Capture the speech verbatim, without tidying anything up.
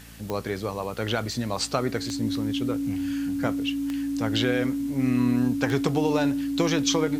bola triezva hlava. Takže aby si nemal stavy, tak si si musel niečo dať. Mm. Chápeš? Takže, mm, takže to bolo len to, že človek